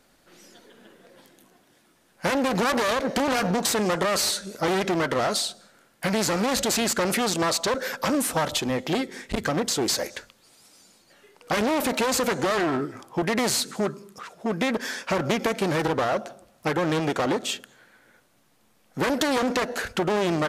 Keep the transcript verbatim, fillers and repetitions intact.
And they go there, two lakh books in Madras, I I T Madras, and he's amazed to see his confused master. Unfortunately, he commits suicide. I know of a case of a girl who did, his, who, who did her B Tech in Hyderabad, I don't name the college, went to M Tech to do in